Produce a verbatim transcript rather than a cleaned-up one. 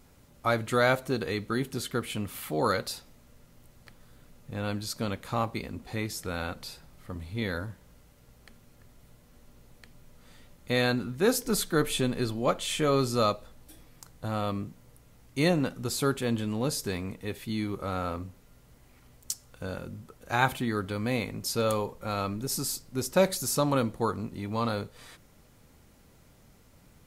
I've drafted a brief description for it, and I'm just going to copy and paste that from here. And this description is what shows up um, in the search engine listing if you um, uh, after your domain. So um, this is this text is somewhat important. You want to